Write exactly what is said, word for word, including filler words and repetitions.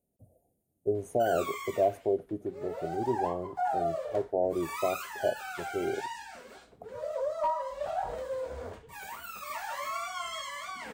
Inside, the dashboard featured both a new design and high-quality soft-cut materials.